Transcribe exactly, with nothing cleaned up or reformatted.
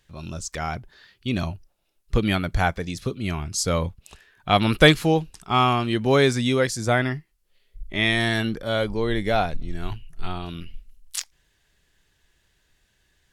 unless God, you know, put me on the path that he's put me on. So um, I'm thankful. Um, your boy is a U X designer, and uh, glory to God, you know. Um,